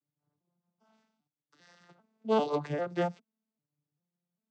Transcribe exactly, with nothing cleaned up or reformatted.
Well, okay, I'm def